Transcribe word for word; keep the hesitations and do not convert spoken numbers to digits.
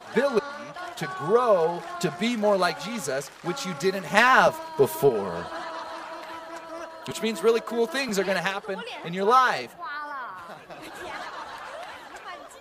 ability to grow, to be more like Jesus, which you didn't have before. Which means really cool things are going to happen in your life.